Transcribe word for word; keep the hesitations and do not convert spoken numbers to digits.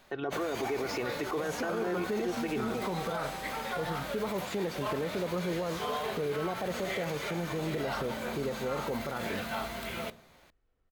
hacer la prueba porque recién estoy comenzando el Tears de Kingdom. Comprar las últimas opciones en Tears de la Pro One, deberían aparecerte las opciones de un D L C y de poder comprarlo.